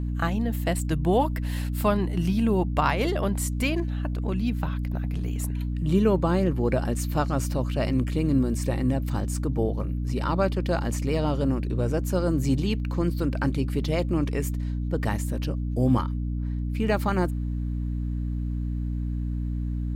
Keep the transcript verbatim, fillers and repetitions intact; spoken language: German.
Eine feste Burg von Lilo Beil und den hat Uli Wagner gelesen. Lilo Beil wurde als Pfarrerstochter in Klingenmünster in der Pfalz geboren. Sie arbeitete als Lehrerin und Übersetzerin, sie liebt Kunst und Antiquitäten und ist begeisterte Oma. Viel davon hat